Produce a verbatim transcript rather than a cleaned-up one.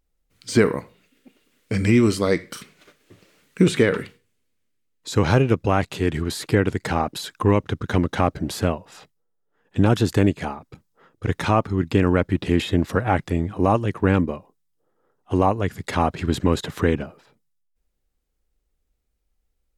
Zero. And he was like, he was scary. So how did a black kid who was scared of the cops grow up to become a cop himself? And not just any cop, but a cop who would gain a reputation for acting a lot like Rambo, a lot like the cop he was most afraid of.